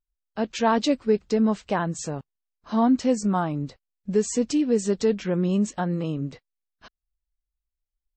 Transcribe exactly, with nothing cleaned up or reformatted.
a tragic victim of cancer, haunt his mind. The city visited remains unnamed.